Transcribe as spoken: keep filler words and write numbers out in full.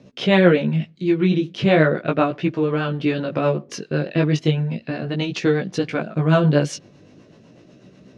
caring, you really care about people around you and about uh, everything, uh, the nature, et cetera, around us.